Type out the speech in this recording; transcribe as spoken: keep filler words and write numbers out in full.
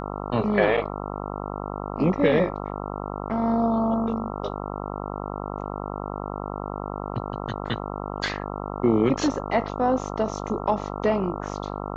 Okay. Okay. Okay. Ähm, Gibt Gut. es etwas, das du oft denkst?